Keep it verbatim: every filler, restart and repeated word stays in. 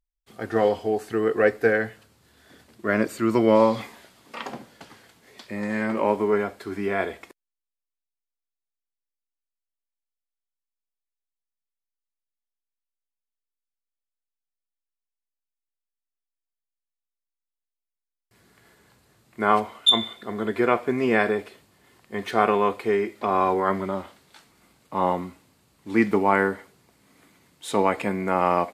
I draw a hole through it right there, ran it through the wall, and all the way up to the attic. Now I'm, I'm gonna get up in the attic and try to locate uh, where I'm gonna um, lead the wire so I can uh,